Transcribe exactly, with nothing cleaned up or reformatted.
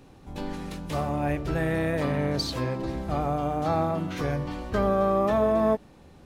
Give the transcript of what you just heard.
My blessed unction from